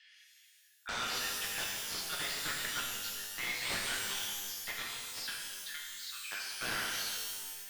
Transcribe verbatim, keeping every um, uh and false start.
Studies document the effect of these developments in terms such as virus,